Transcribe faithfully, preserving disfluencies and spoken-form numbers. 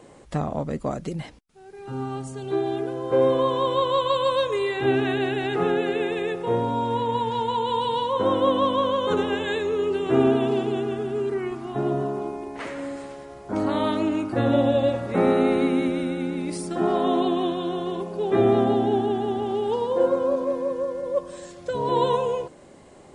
ove godine.